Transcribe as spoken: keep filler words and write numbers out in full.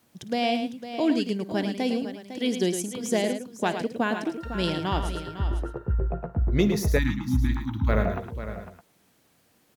ou ligue no quarenta e um, três dois cinco zero, quatro quatro seis nove. Ministério Público do Paraná.